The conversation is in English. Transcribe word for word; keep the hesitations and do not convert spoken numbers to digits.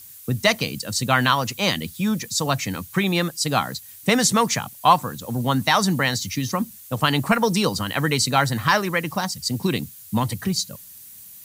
With decades of cigar knowledge and a huge selection of premium cigars, Famous Smoke Shop offers over one thousand brands to choose from. You'll find incredible deals on everyday cigars and highly rated classics, including Monte Cristo.